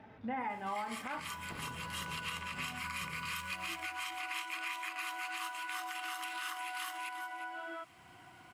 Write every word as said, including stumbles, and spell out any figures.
แน่นอนครับ